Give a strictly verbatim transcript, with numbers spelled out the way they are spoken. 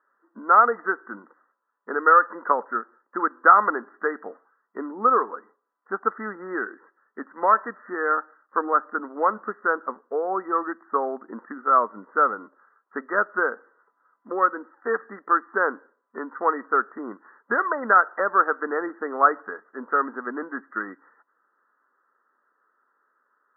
non-existence in American culture to a dominant staple in literally just a few years. Its market share from less than one percent of all yogurt sold in two thousand seven to, get this, more than fifty percent in twenty thirteen. There may not ever have been anything like this in terms of an industry